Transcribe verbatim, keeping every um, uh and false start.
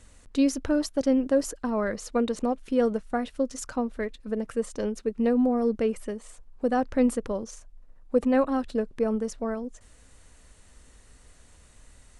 Do you suppose that in those hours one does not feel the frightful discomfort of an existence with no moral basis, without principles, with no outlook beyond this world?